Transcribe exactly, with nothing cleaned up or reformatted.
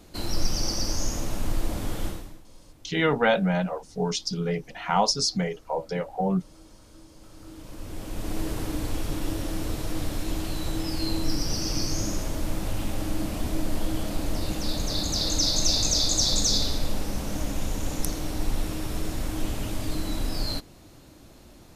Here red men are forced to live in houses made of their own.